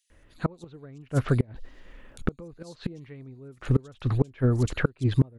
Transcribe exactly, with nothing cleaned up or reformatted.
How it was arranged, I forget, but both Elsie and Jamie lived for the rest of the winter with Turkey's mother.